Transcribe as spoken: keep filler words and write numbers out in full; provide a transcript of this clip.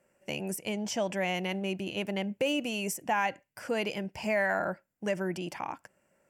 things in children and maybe even in babies that could impair liver detox.